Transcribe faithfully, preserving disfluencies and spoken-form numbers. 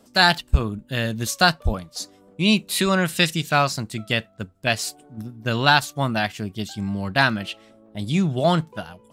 stat po uh, the stat points. You need two hundred fifty thousand to get the best, the last one that actually gives you more damage, and you want that one.